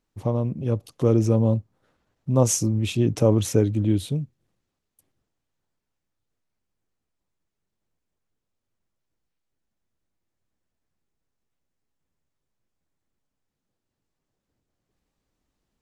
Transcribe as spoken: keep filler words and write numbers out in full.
falan yaptıkları zaman nasıl bir şey tavır sergiliyorsun?